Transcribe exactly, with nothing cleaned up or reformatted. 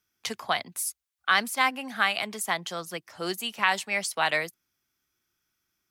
to Quince. I'm snagging high-end essentials like cozy cashmere sweaters,